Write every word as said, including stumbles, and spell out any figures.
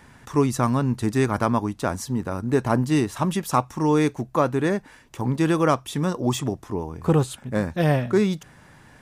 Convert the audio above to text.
퍼센트 이상은 제재에 가담하고 있지 않습니다. 그런데 단지 삼십사 퍼센트의 국가들의 경제력을 합치면 오십오 퍼센트예요. 그렇습니다. 네. 네. 그